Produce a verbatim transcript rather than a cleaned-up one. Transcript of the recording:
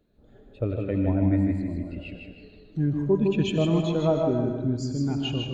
چالش‌های مهم زیست محیطی شد. خود کشور ما چقدر تونسته نقشه